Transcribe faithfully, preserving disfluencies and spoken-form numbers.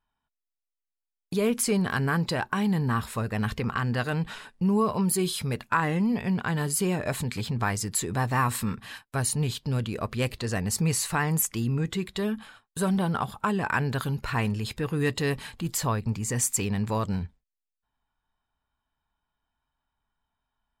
Jelzin ernannte einen Nachfolger nach dem anderen, nur um sich mit allen in einer sehr öffentlichen Weise zu überwerfen, was nicht nur die Objekte seines Missfallens demütigte, sondern auch alle anderen peinlich berührte, die Zeugen dieser Szenen wurden.